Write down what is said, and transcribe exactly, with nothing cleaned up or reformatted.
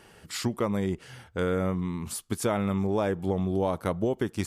шуканий е, спеціальним лейблом Luaka Bob, який